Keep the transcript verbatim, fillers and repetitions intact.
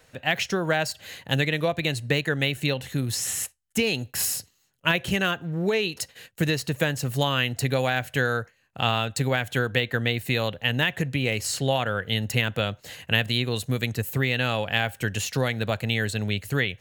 extra rest, and they're going to go up against Baker Mayfield, who stinks. I cannot wait for this defensive line to go after uh, to go after Baker Mayfield, and that could be a slaughter in Tampa. And I have the Eagles moving to three and oh after destroying the Buccaneers in week three.